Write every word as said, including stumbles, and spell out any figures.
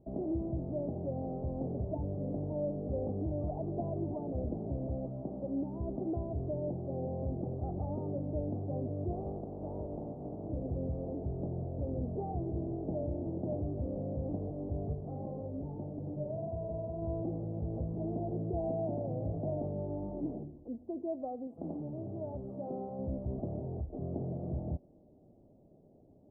Think of all these teenage love songs.